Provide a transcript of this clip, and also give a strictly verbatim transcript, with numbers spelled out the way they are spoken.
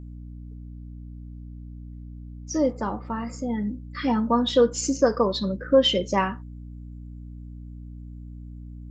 最早发现太阳光是由七色构成的科学家。